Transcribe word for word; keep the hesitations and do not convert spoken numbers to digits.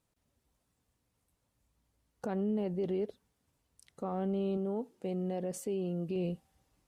கண்ணெதிரிற் காணேனோ பெண்ணரசை யிங்கே?